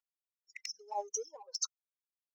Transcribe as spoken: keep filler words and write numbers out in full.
The idea was